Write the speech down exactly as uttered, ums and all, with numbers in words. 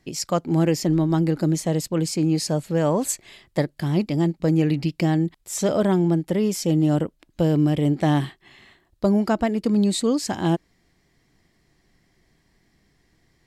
Scott Morrison memanggil Komisaris Polisi New South Wales terkait dengan penyelidikan seorang menteri senior pemerintah. Pengungkapan itu menyusul saat